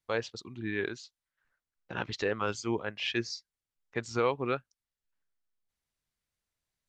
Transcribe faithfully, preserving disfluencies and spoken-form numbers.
weißt, was unter dir ist, dann habe ich da immer so einen Schiss. Kennst du das auch, oder?